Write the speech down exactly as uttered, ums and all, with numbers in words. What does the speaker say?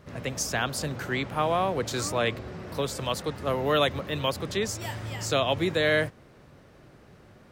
I think, Samson Cree powwow, which is like close to Musco. Uh, we're like in Muscogee. Yeah, yeah. So I'll be there.